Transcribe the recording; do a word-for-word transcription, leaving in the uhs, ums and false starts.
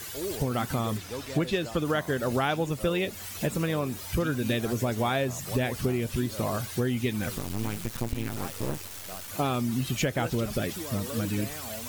corner dot com, which is, for the record, a Rivals affiliate. I had somebody on Twitter today that was like, why is Dak Twitty a three-star? Where are you getting that from? I'm like, the company I work for. Um, you should check out the website, my, my dude.